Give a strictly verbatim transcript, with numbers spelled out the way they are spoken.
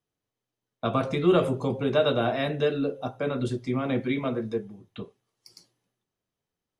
La partitura fu completata da Händel appena due settimane prima del debutto.